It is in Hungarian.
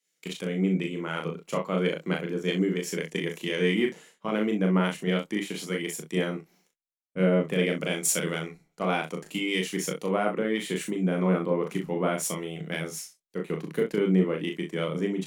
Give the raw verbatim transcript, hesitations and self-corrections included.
és te még mindig imádod csak azért, mert hogy azért művészileg téged kielégít, hanem minden más miatt is, és az egészet ilyen ö, tényleg brandszerűen találtad ki, és viszed továbbra is, és minden olyan dolgot kipróbálsz, ami ez tök jól tud kötődni, vagy építi az image